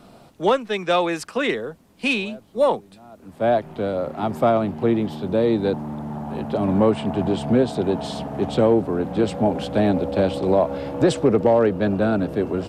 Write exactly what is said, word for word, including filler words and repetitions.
One thing, though, is clear. He won't. In fact, uh, I'm filing pleadings today that it's on a motion to dismiss it. It's, it's over. It just won't stand the test of the law. This would have already been done if it was